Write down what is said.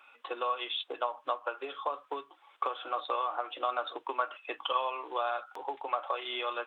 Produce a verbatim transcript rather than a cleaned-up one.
اطلاع اجتناب ناپذیر خواهد بود. کارشناسان همچنان از حکومت فدرال و حکومت‌های ایالتی